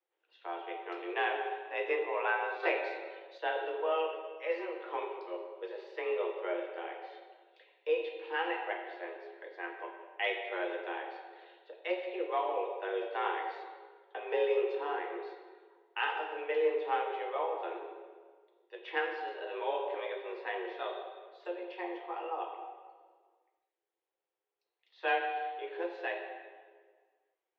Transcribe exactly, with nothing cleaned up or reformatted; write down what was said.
as far as we currently know, they didn't all land on six. So the world isn't comparable with a single throw of the dice. Each planet represents, for example, a throw of the dice. So if you roll those dice a million times, out of the million times you roll them, the chances of them all coming up in the same result suddenly change quite a lot. So you could say